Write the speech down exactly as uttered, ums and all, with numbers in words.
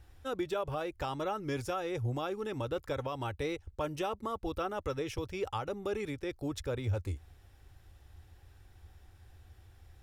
તેના બીજા ભાઈ કામરાન મિર્ઝાએ હુમાયુને મદદ કરવા માટે પંજાબમાં પોતાના પ્રદેશોથી આડંબરી રીતે કૂચ કરી હતી.